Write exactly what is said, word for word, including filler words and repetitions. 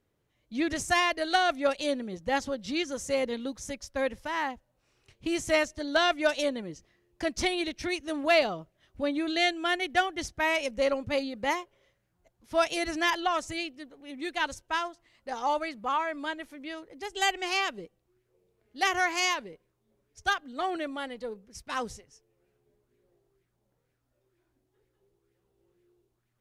You decide to love your enemies. That's what Jesus said in Luke six thirty-five. He says to love your enemies. Continue to treat them well. When you lend money, don't despair if they don't pay you back. For it is not lost. See, if you got a spouse that always borrowing money from you, just let him have it. Let her have it. Stop loaning money to spouses.